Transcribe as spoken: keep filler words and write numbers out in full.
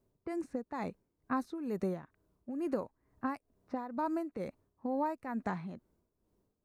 ᱢᱤᱫᱴᱟᱝ ᱥᱮᱛᱟᱭ ᱟᱹᱥᱩᱞ ᱞᱮᱫᱮᱭᱟ ᱾ ᱩᱱᱤ ᱫᱚ ᱟᱡ ᱪᱟᱨᱣᱟ ᱢᱮᱱᱛᱮ ᱦᱚᱦᱚᱣᱟᱭ ᱠᱟᱱ ᱛᱟᱦᱮᱸᱫ ᱾